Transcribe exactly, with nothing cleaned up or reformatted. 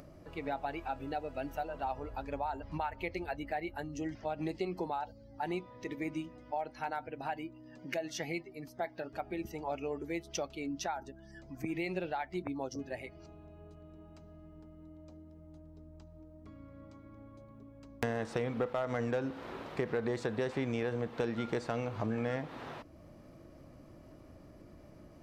के व्यापारी अभिनव बंसल, राहुल अग्रवाल, मार्केटिंग अधिकारी अंजुल और नितिन कुमार, अनित त्रिवेदी और थाना प्रभारी गल शहीद इंस्पेक्टर कपिल सिंह और रोडवेज चौकी इंचार्ज वीरेंद्र राठी भी मौजूद रहे। संयुक्त व्यापार मंडल के प्रदेश अध्यक्ष श्री नीरज मित्तल जी के संग हमने